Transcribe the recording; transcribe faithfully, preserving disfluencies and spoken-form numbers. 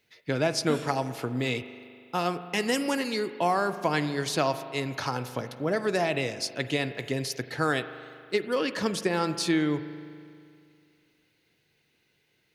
You know, that's no problem for me. Um, and then when you are finding yourself in conflict, whatever that is, again, against the current, it really comes down to